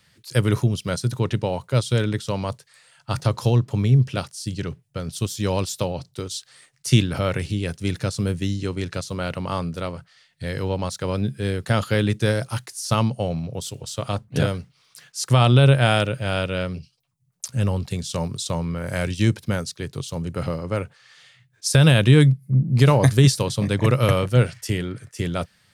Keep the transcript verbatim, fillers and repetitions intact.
evolutionsmässigt går tillbaka så är det liksom att, att ha koll på min plats i gruppen, social status, tillhörighet, vilka som är vi och vilka som är de andra och vad man ska vara eh, kanske lite aktsam om och så. Så att ja. eh, skvaller är, är, är någonting som, som är djupt mänskligt och som vi behöver. Sen är det ju gradvis då som det går över till, till att